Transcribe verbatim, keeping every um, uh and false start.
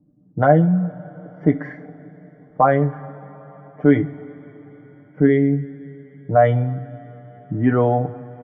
nine six five three three nine zero